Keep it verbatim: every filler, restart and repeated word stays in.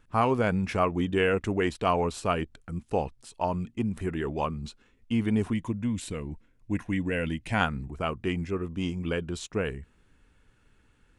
How then shall we dare to waste our sight and thoughts on inferior ones, even if we could do so, which we rarely can, without danger of being led astray?